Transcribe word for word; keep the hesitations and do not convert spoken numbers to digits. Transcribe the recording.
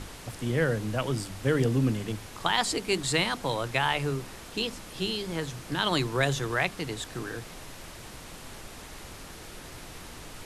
off the air, and that was very illuminating. Classic example, a guy who, he, he has not only resurrected his career,